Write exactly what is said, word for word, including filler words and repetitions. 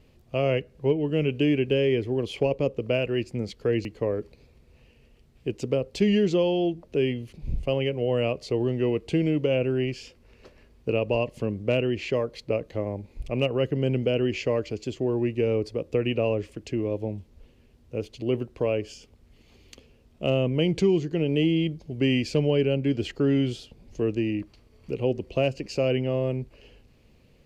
All right, what we're going to do today is we're going to swap out the batteries in this crazy cart. It's about two years old. They've finally gotten wore out, so we're going to go with two new batteries that I bought from battery sharks dot com. I'm not recommending Battery Sharks. That's just where we go. It's about thirty dollars for two of them. That's delivered price. Uh, main tools you're going to need will be some way to undo the screws for the that hold the plastic siding on.